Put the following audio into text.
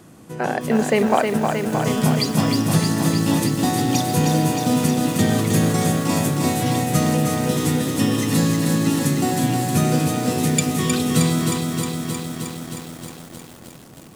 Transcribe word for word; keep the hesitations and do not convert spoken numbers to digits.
uh, in the same pod, same pod, same pod, same pod.